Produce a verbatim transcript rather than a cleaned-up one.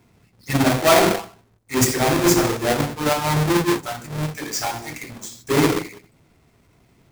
en la cual esperamos desarrollar un programa muy importante y muy interesante que nos dé